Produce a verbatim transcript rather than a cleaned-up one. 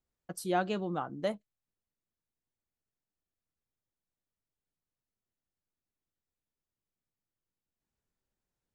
같이 이야기해보면 안 돼?